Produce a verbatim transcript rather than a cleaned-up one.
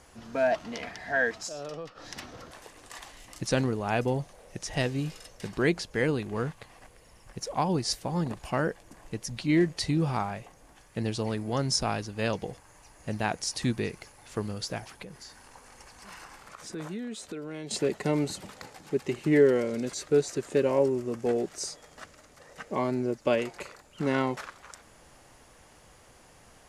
butt and it hurts. Oh. It's unreliable, it's heavy, the brakes barely work, it's always falling apart, it's geared too high, and there's only one size available, and that's too big for most Africans. So here's the wrench that comes with the Hero, and it's supposed to fit all of the bolts on the bike. Now,